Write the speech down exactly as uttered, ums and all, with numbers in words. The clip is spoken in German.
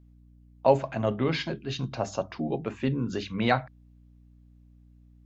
Auf einer durchschnittlichen Tastatur befinden sich mehr